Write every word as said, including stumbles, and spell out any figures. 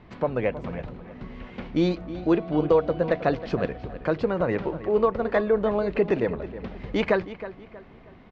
From എന്ന് കേട്ട സമയത്ത് ഈ ഒരു പൂന്തോട്ടത്തിന്റെ കൽച്ചുമര് കൽച്ചുമര് എന്നറിയാം. പൂന്തോട്ടത്തിന്റെ കല്ലുകൊണ്ട് നമ്മൾ കേട്ടില്ലേ നമ്മൾ ഈ കൽ